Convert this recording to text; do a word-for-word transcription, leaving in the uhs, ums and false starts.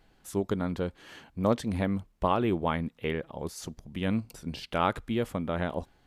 sogenannte Nottingham Barley Wine Ale auszuprobieren. Das ist ein Starkbier, von daher auch